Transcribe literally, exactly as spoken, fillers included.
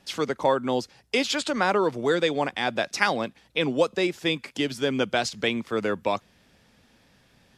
for the Cardinals. It's just a matter of where they want to add that talent and what they think gives them the best bang for their buck.